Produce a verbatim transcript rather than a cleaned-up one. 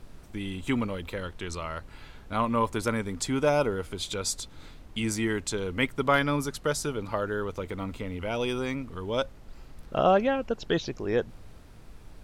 the humanoid characters are. And I don't know if there's anything to that, or if it's just easier to make the binomes expressive and harder with like an Uncanny Valley thing, or what? Uh, yeah, that's basically it.